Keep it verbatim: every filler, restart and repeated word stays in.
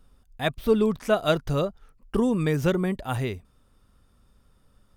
ॲब्सोलूटचा अर्थ true measurement आहे.